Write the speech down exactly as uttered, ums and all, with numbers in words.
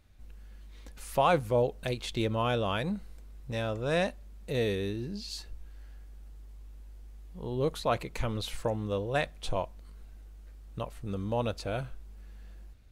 five volt H D M I line. Now that is, looks like it comes from the laptop, not from the monitor.